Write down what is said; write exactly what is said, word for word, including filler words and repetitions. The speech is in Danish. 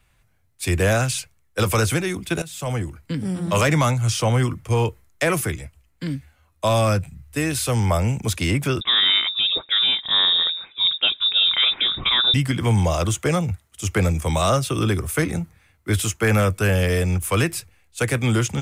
til deres, eller fra deres vinterjul til deres sommerjul. Mm-hmm. Og rigtig mange har sommerjul på alufælge. Mm. Og det, som mange måske ikke ved, ligegyldigt hvor meget du spænder den. Hvis du spænder den for meget, så ødelægger du fælgen. Hvis du spænder den for lidt, så kan den løsne